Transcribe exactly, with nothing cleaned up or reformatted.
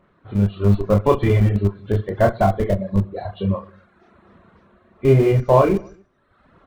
che non ci sono superpoteri, tutte queste cazzate che a me non piacciono. E poi